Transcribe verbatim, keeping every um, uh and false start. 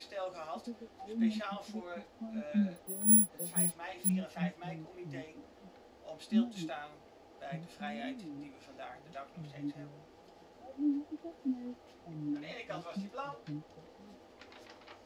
stijl gehad, speciaal voor uh, het vijf mei, vier en vijf mei comité, om stil te staan bij de vrijheid die we vandaag de dag nog steeds hebben. Aan de ene kant was die blauw,